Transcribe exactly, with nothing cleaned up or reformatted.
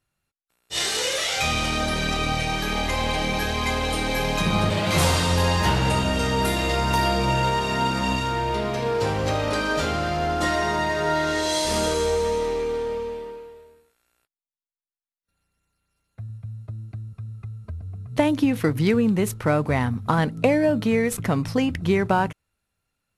Thank you for viewing this program on AeroGear's complete gearbox